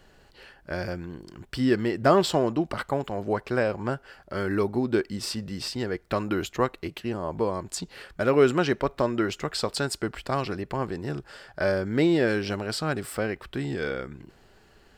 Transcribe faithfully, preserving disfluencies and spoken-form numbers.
Euh, puis, mais dans son dos, par contre, on voit clairement un logo de A C D C avec Thunderstruck écrit en bas en petit. Malheureusement, j'ai pas de Thunderstruck sorti un petit peu plus tard, je l'ai pas en vinyle. Euh, mais euh, j'aimerais ça aller vous faire écouter... Euh,